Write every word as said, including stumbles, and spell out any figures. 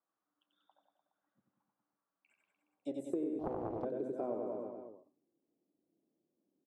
It said that is our